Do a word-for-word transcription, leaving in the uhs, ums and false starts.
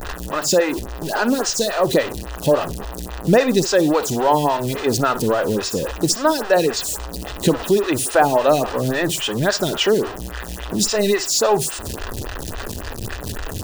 when I say, I'm not saying, okay, hold on. Maybe to say what's wrong is not the right way to say it. It's not that it's completely fouled up or uninteresting. That's not true. I'm just saying it's so